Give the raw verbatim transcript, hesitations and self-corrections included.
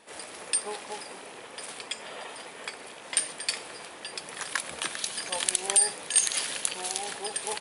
Cool, cool, cool. Cool, cool, cool, cool.